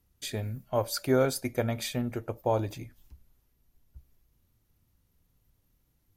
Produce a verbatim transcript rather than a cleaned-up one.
obscures the connection to topology.